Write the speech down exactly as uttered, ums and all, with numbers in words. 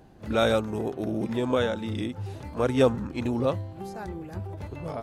bila yan nɔ o ɲɛma yali ye Mariam i ni wula. Salula.